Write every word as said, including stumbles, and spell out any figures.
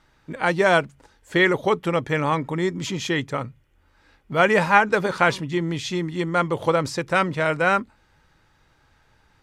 اگر فعل خودتون رو پنهان کنید میشین شیطان. ولی هر دفعه خشمگین میشی میگی من به خودم ستم کردم،